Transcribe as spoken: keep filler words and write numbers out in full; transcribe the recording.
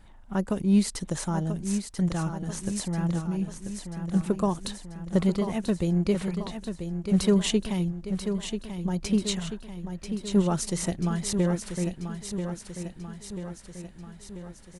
I got used to the silence and darkness that surrounded me, and forgot that it had ever been different until she came, until she came, my teacher, who was to set my spirit free.